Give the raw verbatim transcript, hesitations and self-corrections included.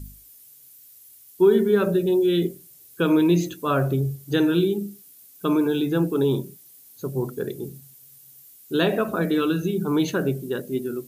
कोई भी आप देखेंगे कम्युनिस्ट पार्टी जनरली कम्युनलिज्म को नहीं सपोर्ट करेगी। लैक ऑफ आइडियोलॉजी हमेशा देखी जाती है जो लोग